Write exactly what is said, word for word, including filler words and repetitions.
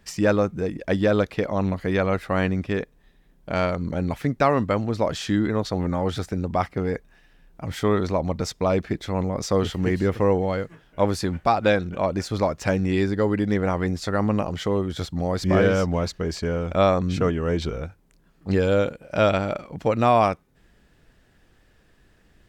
It's yellow, a yellow kit on, like a yellow training kit. Um, and I think Darren Bent was like shooting or something. I was just in the back of it. I'm sure it was like my display picture on like social media for a while. Obviously back then, like this was like ten years ago. We didn't even have Instagram and that. I'm sure it was just MySpace. Yeah, MySpace. Yeah. Um, Show your age there. Yeah. Uh, but no, I,